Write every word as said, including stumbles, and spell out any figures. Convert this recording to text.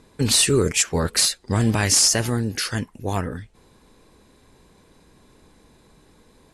Severn Sewage Works run by Severn Trent Water.